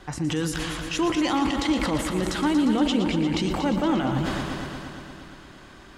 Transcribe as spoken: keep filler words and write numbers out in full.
Passengers shortly after takeoff from the tiny lodging community Cuevana.